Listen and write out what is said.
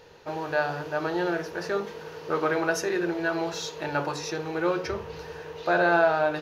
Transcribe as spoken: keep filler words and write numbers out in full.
La, la mañana de la expresión, luego corrimos la serie, terminamos en la posición número ocho para